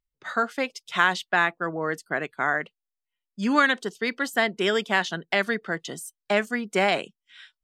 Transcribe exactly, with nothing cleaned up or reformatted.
perfect cashback rewards credit card. You earn up to three percent daily cash on every purchase, every day.